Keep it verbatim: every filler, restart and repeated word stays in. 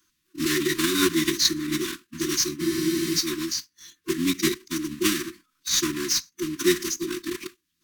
La elevada direccionalidad de las informaciones permite nombrar zonas concretas de la Tierra.